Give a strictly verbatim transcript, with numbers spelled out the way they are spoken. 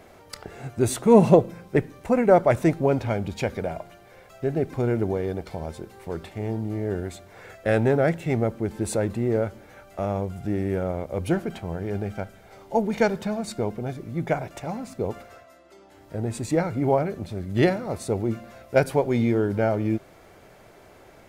The school, they put it up, I think, one time to check it out. Then they put it away in a closet for ten years. And then I came up with this idea of the uh, observatory, and they thought, oh, we got a telescope. And I said, you got a telescope? And they says, yeah, you want it? And I said, yeah, so we, that's what we are now using.